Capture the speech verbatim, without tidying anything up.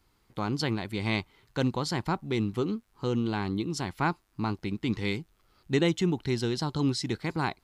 Toán giành lại vỉa hè cần có giải pháp bền vững hơn là những giải pháp mang tính tình thế. Đến đây chuyên mục Thế giới Giao thông xin được khép lại.